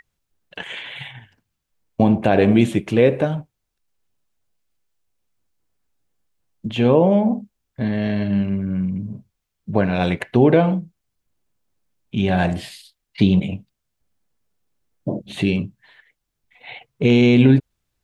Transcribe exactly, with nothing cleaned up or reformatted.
Montar en bicicleta. Yo, em, bueno, la lectura y al cine. Sí. El